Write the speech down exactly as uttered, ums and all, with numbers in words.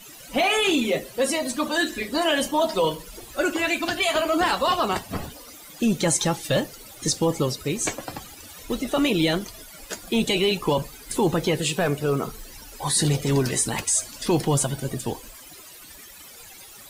Hej! Jag ser att du ska på utflykt nu när det är sportlov. Och då kan jag rekommendera dem de här varorna. Icas kaffe till sportlovspris. Och till familjen, Ica grillkorv, två paket för tjugofem kronor. Och så lite Olvi snacks, två påsar för trettiotvå.